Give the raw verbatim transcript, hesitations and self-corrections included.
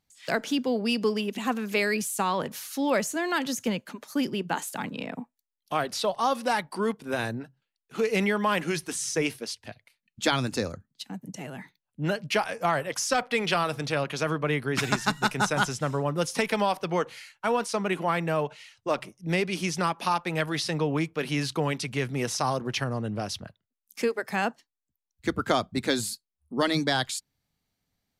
are people we believe have a very solid floor. So they're not just going to completely bust on you. All right. So of that group then, who, in your mind, who's the safest pick? Jonathan Taylor. Jonathan Taylor. No, jo- all right. Accepting Jonathan Taylor, because everybody agrees that he's the consensus number one. Let's take him off the board. I want somebody who I know, look, maybe he's not popping every single week, but he's going to give me a solid return on investment. Cooper Kupp. Cooper Kupp, because running backs